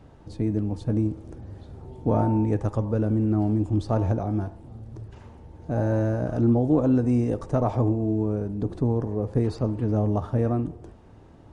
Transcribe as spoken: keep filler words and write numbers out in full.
سيد المرسلين، وأن يتقبل منا ومنكم صالح الأعمال. الموضوع الذي اقترحه الدكتور فيصل جزاه الله خيرا